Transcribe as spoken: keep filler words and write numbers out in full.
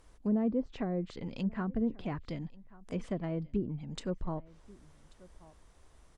When I discharged an incompetent captain, they said I had beaten him to a pulp.